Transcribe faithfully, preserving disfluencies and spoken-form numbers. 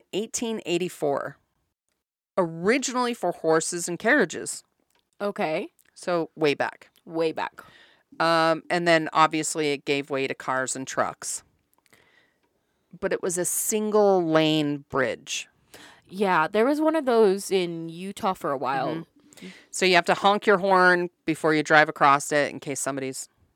eighteen eighty-four. Originally for horses and carriages. Okay. So way back. Way back. Um, and then obviously it gave way to cars and trucks. But it was a single lane bridge. Yeah, there was one of those in Utah for a while. Mm-hmm. So you have to honk your horn before you drive across it in case somebody's